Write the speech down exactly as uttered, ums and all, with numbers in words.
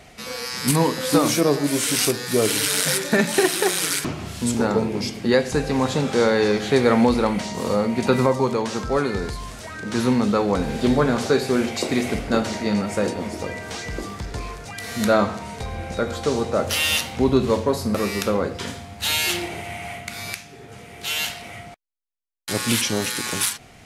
Ну, что? Еще раз буду слушать дядю. Да. Я, кстати, машинкой Шевер Мозером где-то два года уже пользуюсь. Безумно доволен. Тем более он стоит всего лишь четыреста пятнадцать йен на сайте он стоит. Да. Так что вот так. Будут вопросы, народ, задавайте. Отличная штука.